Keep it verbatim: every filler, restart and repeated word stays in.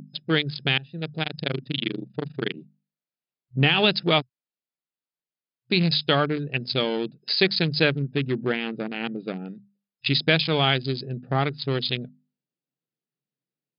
Let's bring Smashing the Plateau to you for free. Now let's welcome. She has started and sold six and seven figure brands on Amazon. She specializes in product sourcing